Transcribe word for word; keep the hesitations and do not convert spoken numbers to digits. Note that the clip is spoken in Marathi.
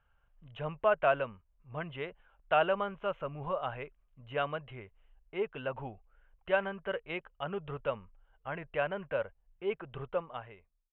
झंपा तालम म्हणजे तालमांचा समूह आहे ज्यामध्ये एक लघु, त्यानंतर एक अनुधृतम आणि त्यानंतर एक धृतम आहे.